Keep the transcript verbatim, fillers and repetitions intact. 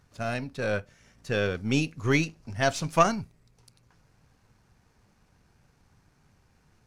Time to, to meet, greet, and have some fun.